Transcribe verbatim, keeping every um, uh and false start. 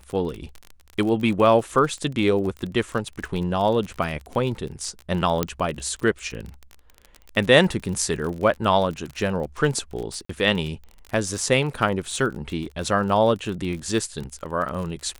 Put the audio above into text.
fully. It will be well first to deal with the difference between knowledge by acquaintance and knowledge by description, and then to consider what knowledge of general principles, if any, has the same kind of certainty as our knowledge of the existence of our own experience.